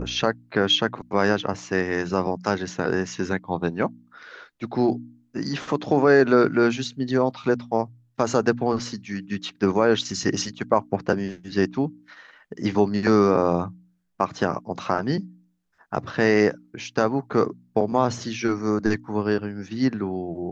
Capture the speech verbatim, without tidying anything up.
Chaque, chaque voyage a ses avantages et sa- et ses inconvénients. Du coup, il faut trouver le, le juste milieu entre les trois. Enfin, ça dépend aussi du, du type de voyage. Si c'est, si tu pars pour t'amuser et tout, il vaut mieux euh, partir entre amis. Après, je t'avoue que pour moi, si je veux découvrir une ville ou